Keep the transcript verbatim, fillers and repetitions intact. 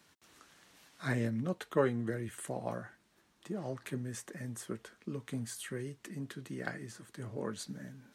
"I am not going very far," the alchemist answered, looking straight into the eyes of the horseman.